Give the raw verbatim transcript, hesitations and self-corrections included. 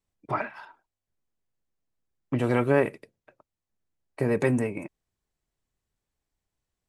Bueno, yo creo que, que depende.